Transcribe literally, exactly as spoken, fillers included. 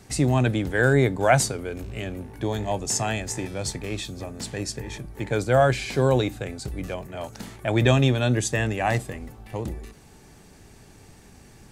You want to be very aggressive in, in doing all the science, the investigations on the space station, because there are surely things that we don't know, and we don't even understand the I thing totally.